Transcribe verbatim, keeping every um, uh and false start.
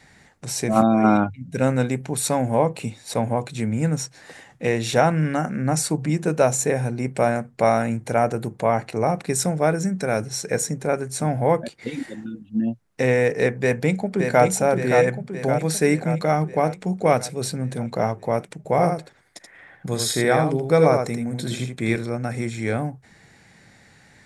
Você vai Ah, entrando ali por São Roque, São Roque de Minas, é, já na, na subida da serra ali para a entrada do parque lá, porque são várias entradas. Essa entrada de São é Roque bem grande, né? é, é, é bem complicado, sabe? É bom você ir com um carro quatro por quatro. Se você não tem um carro quatro por quatro, você aluga lá. Tem muitos jipeiros lá na região.